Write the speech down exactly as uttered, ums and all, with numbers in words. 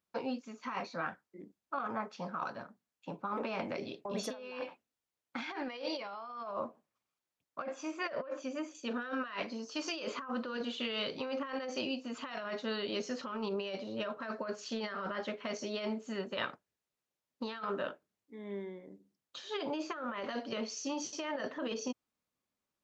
预制菜是吧？嗯，哦，那挺好的，挺方便的。一一些没有。我其实我其实喜欢买，就是其实也差不多，就是因为它那些预制菜的话，就是也是从里面就是要快过期，然后它就开始腌制这样一样的。嗯，就是你想买的比较新鲜的，特别新